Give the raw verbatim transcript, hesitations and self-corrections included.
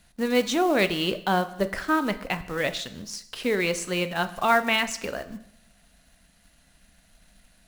The majority of the comic apparitions, curiously enough, are masculine.